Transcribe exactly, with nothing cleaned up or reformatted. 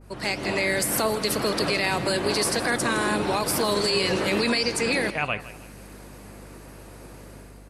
Packed in there, so difficult to get out, but we just took our time, walked slowly, and, and we made it to here. L A